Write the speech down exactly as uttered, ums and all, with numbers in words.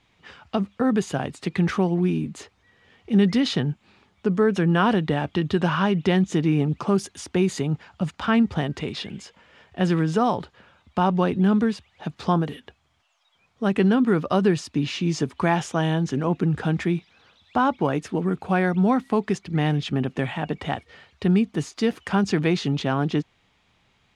of herbicides to control weeds. In addition, the birds are not adapted to the high density and close spacing of pine plantations. As a result, bobwhite numbers have plummeted. Like a number of other species of grasslands and open country, bobwhites will require more focused management of their habitat to meet the stiff conservation challenges